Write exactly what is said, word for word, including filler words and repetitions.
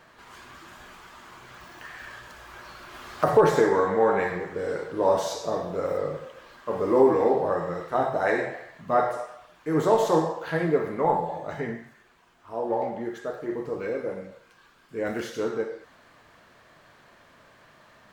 Of course, they were mourning the loss of the of the lolo or the tatay, but it was also kind of normal. I mean, how long do you expect people to live? And they understood that